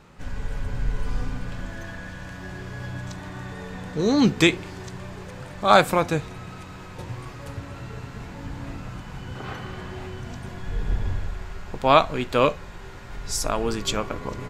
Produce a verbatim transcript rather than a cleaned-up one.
Unde? Hai, frate. Opa, uite-o. S-a auzit ceva pe acolo.